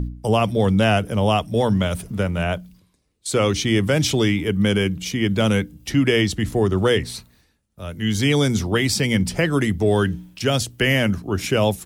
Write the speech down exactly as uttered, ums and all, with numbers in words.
a lot more than that and a lot more meth than that. So she eventually admitted she had done it two days before the race. Uh, New Zealand's Racing Integrity Board just banned Rochelle